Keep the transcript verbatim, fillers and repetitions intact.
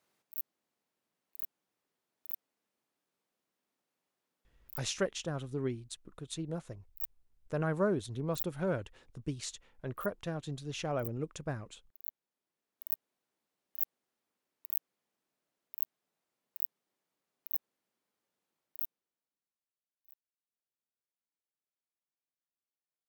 I stretched out of the reeds, but could see nothing. Then I rose, and he must have heard the beast, and crept out into the shallow and looked about.